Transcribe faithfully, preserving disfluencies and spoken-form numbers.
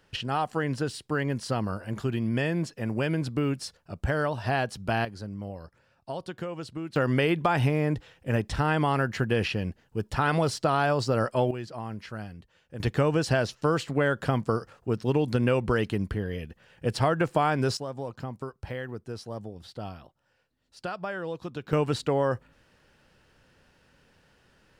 Offerings this spring and summer, including men's and women's boots, apparel, hats, bags, and more. Altacovis boots are made by hand in a time-honored tradition with timeless styles that are always on trend. And Tecovas has first wear comfort with little to no break-in period. It's hard to find this level of comfort paired with this level of style. Stop by your local Tecovas store